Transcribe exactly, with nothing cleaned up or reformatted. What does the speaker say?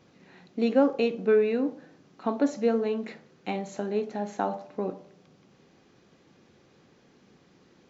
Legal Aid Bureau Compassvale Link and Seletar South Road